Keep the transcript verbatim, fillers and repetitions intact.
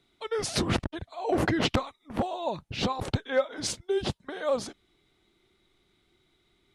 es zu spät aufgestanden war, schaffte er es nicht mehr.